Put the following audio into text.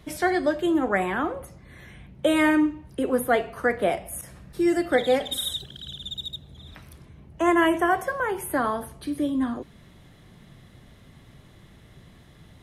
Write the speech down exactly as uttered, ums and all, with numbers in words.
I started looking around and it was like crickets. Cue the crickets. And I thought to myself, do they not